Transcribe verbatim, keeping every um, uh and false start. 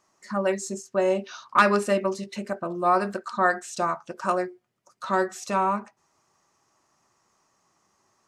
colors this way. I was able to pick up a lot of the cardstock, the color cardstock.